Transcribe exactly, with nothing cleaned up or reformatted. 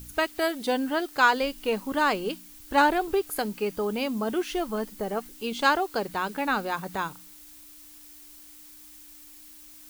Inspector general કાલે કૈહુરાએ પ્રારંભિક સંકેતોને મનુષ્યવધ તરફ ઇશારો કરતા ગણાવ્યા હતા.